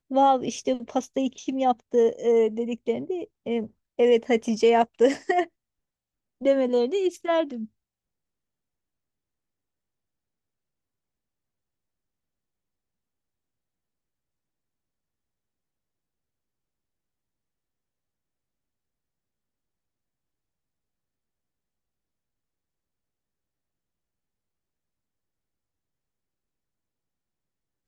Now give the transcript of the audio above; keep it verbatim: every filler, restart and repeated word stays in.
Vav işte bu pastayı kim yaptı e, dediklerinde e, evet Hatice yaptı demelerini isterdim.